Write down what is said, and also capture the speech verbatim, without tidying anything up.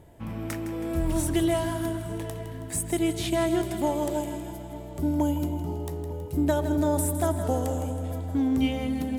Взгляд встречаю твой, мы давно с тобой не